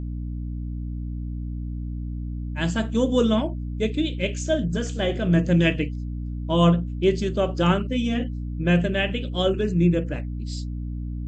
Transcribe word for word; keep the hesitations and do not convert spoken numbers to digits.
ऐसा क्यों बोल रहा हूं? क्योंकि एक्सेल जस्ट लाइक अ मैथमेटिक्स, और ये चीज तो आप जानते ही हैं, mathematics always need a practice.